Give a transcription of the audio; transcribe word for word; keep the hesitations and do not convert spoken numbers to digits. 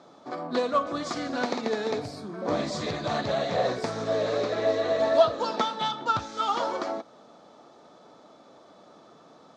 Lelo mwishi na Yesu, mwishi na Yesu. Wakuma